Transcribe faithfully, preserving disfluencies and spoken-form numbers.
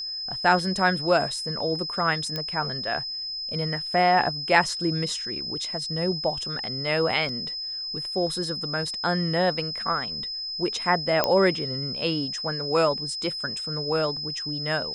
a thousand times worse than all the crimes in the calendar, in an affair of ghastly mystery which has no bottom and no end, with forces of the most unnerving kind, which had their origin in an age when the world was different from the world which we know.